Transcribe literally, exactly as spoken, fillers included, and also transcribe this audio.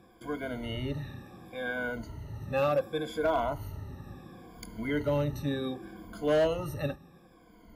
we're going to need. And now to finish it off, we are going to close and